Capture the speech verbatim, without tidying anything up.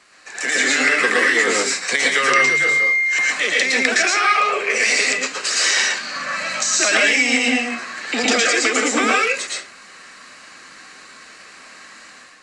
Estoy en casa. Salí.